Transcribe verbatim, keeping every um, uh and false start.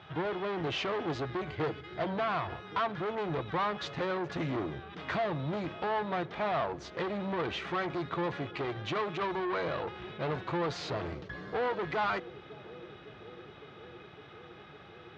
Broadway and the show was a big hit, and now I'm bringing A Bronx Tale to you. Come meet all my pals, Eddie Mush, Frankie Coffee Cake, Jojo the Whale, and of course Sonny. All the guys...